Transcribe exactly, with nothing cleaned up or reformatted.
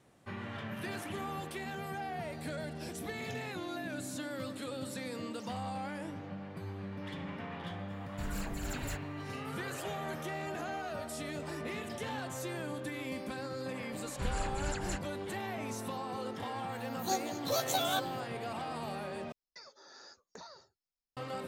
This broken record spinning little circles in the bar. This work can hurt you, it cuts you deep and leaves a scar. But days fall apart and a wind breaks like a heart.